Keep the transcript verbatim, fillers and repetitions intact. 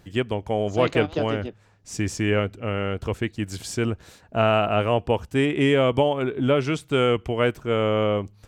équipe. Donc, on voit à quel point c'est, c'est un, un trophée qui est difficile à, à remporter. Et euh, bon, là, juste euh, pour être... Euh,